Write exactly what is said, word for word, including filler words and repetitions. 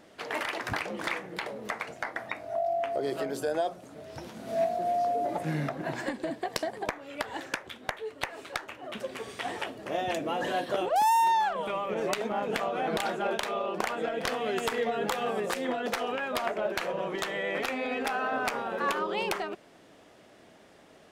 Okay, can you stand up? Hey, Mazel Tov! Siman Tov, Mazel Tov, Mazel Tov, Siman Tov, Siman Tov, Mazel Tov,